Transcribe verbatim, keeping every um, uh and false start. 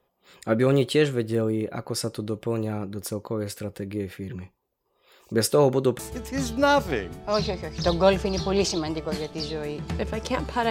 Aby oni tiež vedeli, ako sa to doplňa do celkovej stratégie firmy. Bez toho budú... It is nothing. Όχι, όχι, όχι. Το golf είναι πολύ σημαντικό για τη ζωή. If I can't put